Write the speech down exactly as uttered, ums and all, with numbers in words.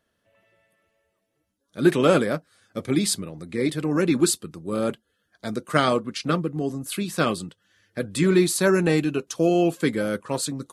A little earlier, a policeman on the gate had already whispered the word, and the crowd, which numbered more than three thousand, had duly serenaded a tall figure crossing the